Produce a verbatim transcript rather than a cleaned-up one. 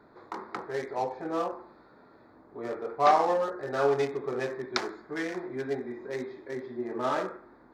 Take optional. We have the power, and now we need to connect it to the screen using this H D M I.